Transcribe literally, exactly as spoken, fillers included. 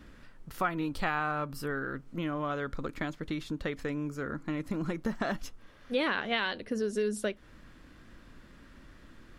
finding cabs or, you know, other public transportation type things or anything like that. Yeah, yeah, because it was, it was like